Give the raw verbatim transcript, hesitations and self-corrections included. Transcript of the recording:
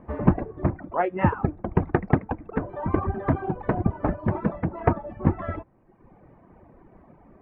Right now.